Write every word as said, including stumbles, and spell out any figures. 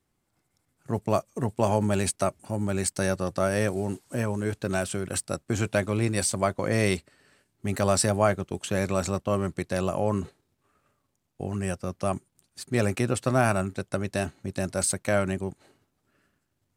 rupla, ruplahommelista hommelista ja tota E U:n, E U:n yhtenäisyydestä, että pysytäänkö linjassa vaiko ei, minkälaisia vaikutuksia erilaisilla toimenpiteillä on. on ja tota, siis mielenkiintoista nähdä nyt, että miten, miten tässä käy. Niin kuin